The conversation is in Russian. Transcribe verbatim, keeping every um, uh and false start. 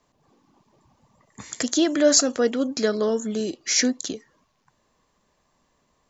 какие блесна пойдут для ловли щуки